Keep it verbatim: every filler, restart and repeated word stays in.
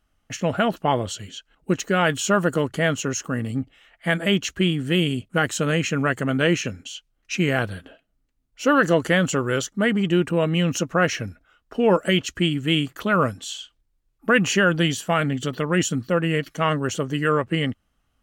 national health policies, which guide cervical cancer screening and H P V vaccination recommendations. She added, cervical cancer risk may be due to immune suppression, poor H P V clearance. Bridge shared these findings at the recent thirty-eighth Congress of the European